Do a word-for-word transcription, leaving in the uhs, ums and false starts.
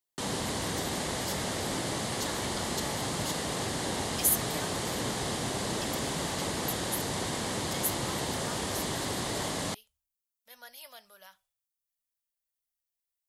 मन ही मन बोला,